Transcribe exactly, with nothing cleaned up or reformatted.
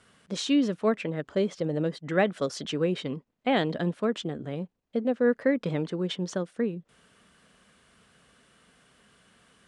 The shoes of fortune had placed him in the most dreadful situation, and, unfortunately, it never occurred to him to wish himself free.